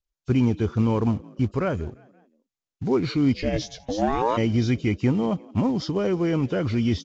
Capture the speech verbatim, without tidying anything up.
принятых норм и правил. Большую часть на языке кино мы усваиваем также естественно.